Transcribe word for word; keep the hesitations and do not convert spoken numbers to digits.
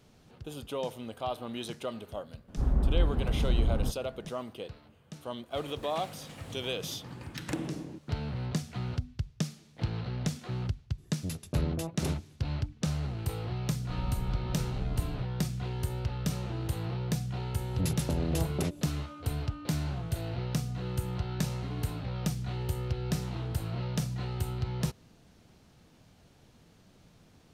This is Joel from the Cosmo Music Drum Department. Today we're going to show you how to set up a drum kit. From out of the box to this.